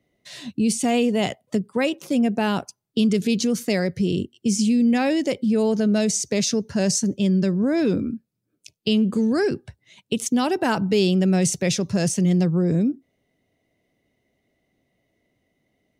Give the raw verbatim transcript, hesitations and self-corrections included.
You say that the great thing about individual therapy is you know that you're the most special person in the room. In group, it's not about being the most special person in the room.